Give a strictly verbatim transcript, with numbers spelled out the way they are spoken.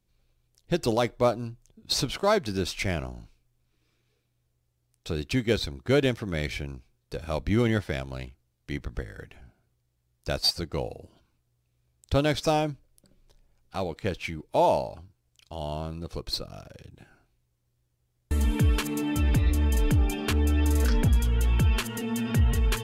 hit the like button, subscribe to this channel so that you get some good information to help you and your family be prepared. That's the goal. Till next time, I will catch you all on the flip side.